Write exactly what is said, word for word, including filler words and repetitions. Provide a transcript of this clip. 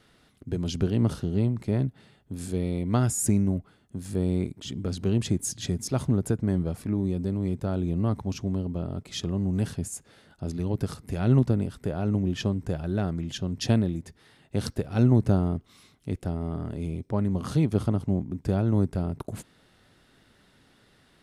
במשברים אחרים, כן? ומה עשינו, ובמשברים שהצלחנו לצאת מהם, ואפילו ידנו הייתה עליונה, כמו שהוא אומר, בכישלון הוא נכס, אז לראות איך תיעלנו, איך תיעלנו מלשון תיעלה, מלשון צ'אנלית, איך תיעלנו את ה... את ה... פה אני מרחיב, איך אנחנו תיעלנו את התקופה.